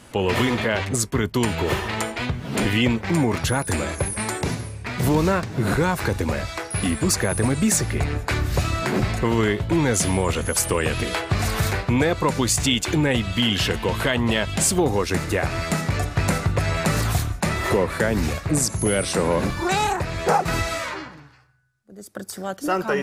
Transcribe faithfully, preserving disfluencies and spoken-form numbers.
Половинка з притулку. Він мурчатиме. Вона гавкатиме і пускатиме бісики. Ви не зможете встояти. Не пропустіть найбільше кохання свого життя. Кохання з першого. Буде спрацювати.